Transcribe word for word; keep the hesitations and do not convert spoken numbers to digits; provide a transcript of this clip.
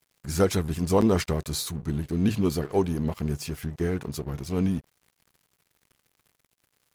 gesellschaftlichen Sonderstatus zubilligt und nicht nur sagt, oh, die machen jetzt hier viel Geld und so weiter, sondern die